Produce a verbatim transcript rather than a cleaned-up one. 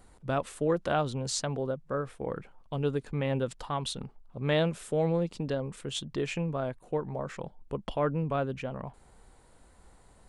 About four thousand assembled at Burford under the command of Thompson, a man formerly condemned for sedition by a court-martial, but pardoned by the general.